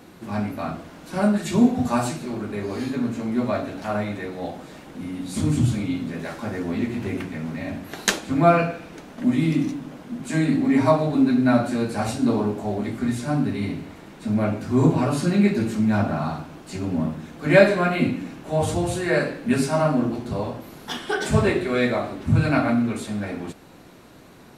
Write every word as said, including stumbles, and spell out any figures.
하니까 사람들이 전부 가식적으로 되고, 예를 들면 종교가 이제 타락이 되고, 이 순수성이 이제 약화되고 이렇게 되기 때문에 정말 우리 저희 우리 학우분들이나 저 자신도 그렇고 우리 그리스도인들이 정말 더 바로 서는 게 더 중요하다. 지금은 그래야지만이 그 소수의 몇 사람으로부터 초대교회가 퍼져나가는 걸 생각해 보시죠.